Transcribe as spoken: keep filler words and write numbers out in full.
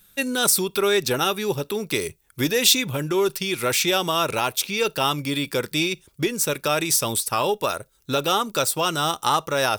ક્રેમલિનના સૂત્રોએ જણાવ્યું હતું કે, વિદેશી ભંડોળથી રશિયામાં રાજકીય કામગીરી કરતી બિનસરકારી સંસ્થાઓ પર લગામ કસવાના આ પ્રયાસ